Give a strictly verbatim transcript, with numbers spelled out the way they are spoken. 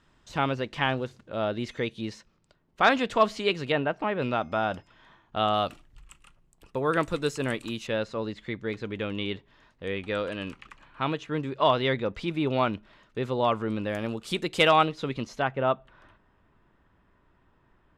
time as I can with uh, these Krakies. five hundred twelve C eggs again. That's not even that bad. Uh, but we're gonna put this in our E chest. All these creep breaks that we don't need. There you go. And then how much room do we? Oh, there you go. P V one. We have a lot of room in there, and then we'll keep the kit on so we can stack it up.